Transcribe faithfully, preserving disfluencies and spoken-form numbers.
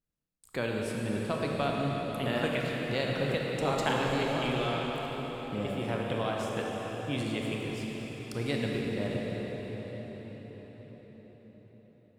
go to the submit a topic button and uh, click it. Yeah, click it. Or tap it if you, uh, yeah. if you have a device that uses your fingers. We're getting a bit better.